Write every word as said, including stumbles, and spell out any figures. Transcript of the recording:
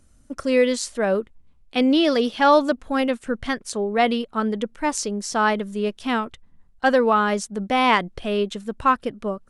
cleared his throat, and Neely held the point of her pencil ready on the depressing side of the account, otherwise the bad page of the pocketbook.